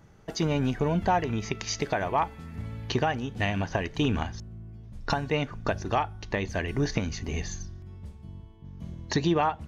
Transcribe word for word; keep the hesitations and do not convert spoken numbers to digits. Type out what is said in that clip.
はちねんにフロンターレに移籍してからは怪我に悩まされています。完全復活が期待される選手です。次は